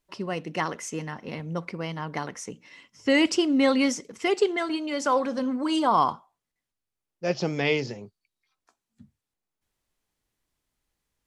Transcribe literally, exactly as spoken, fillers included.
Milky Way, the galaxy in our yeah, Milky Way in our galaxy. thirty million, thirty million years older than we are. That's amazing.